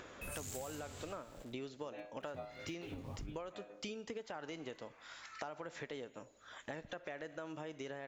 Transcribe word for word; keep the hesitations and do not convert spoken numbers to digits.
একটা বল লাগতো না, ডিউস বল, ওটা তিন বড় তো তিন থেকে চার দিন যেত, তারপরে ফেটে যেত। এক একটা প্যাডের দাম ভাই দেড় হাজার